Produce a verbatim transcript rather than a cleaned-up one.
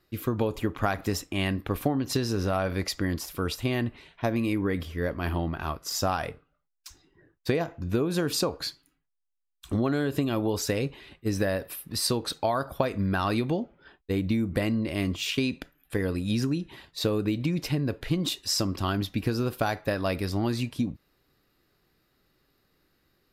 for both your practice and performances, as I've experienced firsthand having a rig here at my home outside. So yeah, those are silks. One other thing I will say is that silks are quite malleable. They do bend and shape fairly easily, so they do tend to pinch sometimes because of the fact that, like, as long as you keep